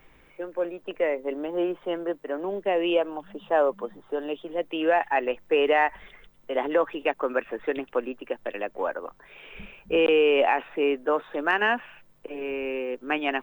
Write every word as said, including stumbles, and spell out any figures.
política desde el mes de diciembre, pero nunca habíamos fijado posición legislativa a la espera de las lógicas conversaciones políticas para el acuerdo. Eh, hace dos semanas, eh, mañana